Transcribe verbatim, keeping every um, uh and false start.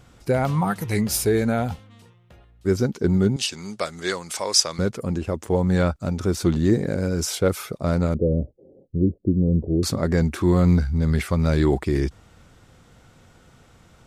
der Marketing-Szene. Wir sind in München beim W und V Summit und ich habe vor mir André Soulier. Er ist Chef einer der wichtigen und großen Agenturen, nämlich von Naoki.